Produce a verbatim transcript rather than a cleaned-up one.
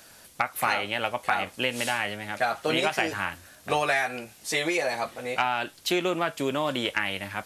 ปลั๊กไฟอย่างเงี้ยเราก็ไปเล่นไม่ได้ใช่ไหมครับตัวนี้ก็ใส่ถ่านโรแลนด์ซีรีส์อะไรครับอันนี้ชื่อรุ่นว่า Juno ดี ไอ นะครับ